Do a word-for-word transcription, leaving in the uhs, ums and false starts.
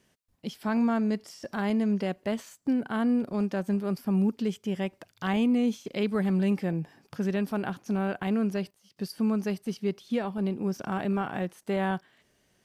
Ich fange mal mit einem der besten an und da sind wir uns vermutlich direkt einig. Abraham Lincoln, Präsident von achtzehnhunderteinundsechzig bis fünfundsechzig, wird hier auch in den U S A immer als der